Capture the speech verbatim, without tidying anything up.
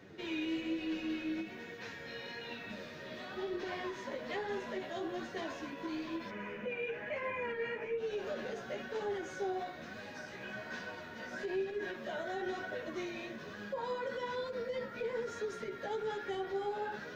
Como está sin ti, y eres amigo de este corazón. Si de todo lo perdí, ¿por dónde pienso si todo acabó?